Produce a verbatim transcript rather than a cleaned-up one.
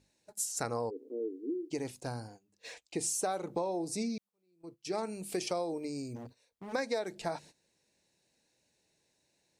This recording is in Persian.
سنایی گرفتند که سربازی کنیم و جان فشانیم، مگر که